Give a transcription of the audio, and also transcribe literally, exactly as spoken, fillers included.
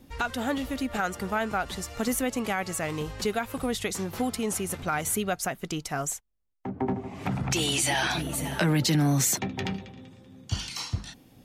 Up to one hundred fifty pounds combined vouchers. Participating garages only. Geographical restrictions and full T and C's apply. See website for details. Deezer. Deezer. Originals.